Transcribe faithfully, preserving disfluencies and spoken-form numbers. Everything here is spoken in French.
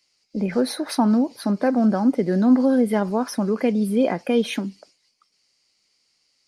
Les ressources en eau sont abondantes et de nombreux réservoirs sont localisés à Kaechon.